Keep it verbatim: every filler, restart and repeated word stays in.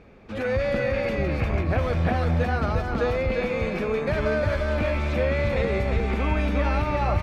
And we pass down our stage, and we never appreciate who we are.